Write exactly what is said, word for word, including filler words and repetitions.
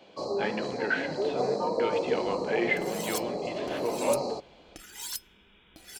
Eine Unterstützung durch die Europäische Union ist vor Ort.